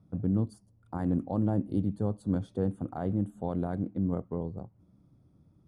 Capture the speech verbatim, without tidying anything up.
Man benutzt einen Online-Editor zum Erstellen von eigenen Vorlagen im Webbrowser.